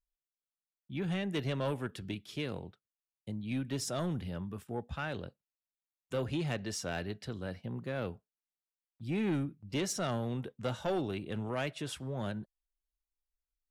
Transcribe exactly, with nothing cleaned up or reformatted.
You handed him over to be killed, and you disowned him before Pilate, though he had decided to let him go. You disowned the holy and righteous one